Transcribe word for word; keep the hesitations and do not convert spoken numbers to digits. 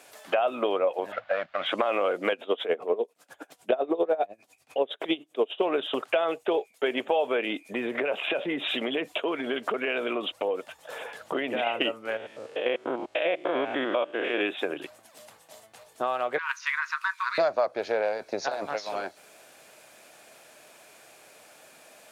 Da allora, è passato mezzo secolo, da allora ho scritto solo e soltanto per i poveri disgraziatissimi lettori del Corriere dello Sport. Quindi ah, è, è, è essere lì. No, no, grazie, grazie Alberto. A me fa piacere averti sempre ah, come